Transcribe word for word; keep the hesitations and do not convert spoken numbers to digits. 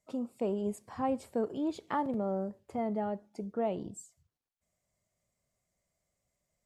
Parking fees paid for each animal turned out to graze.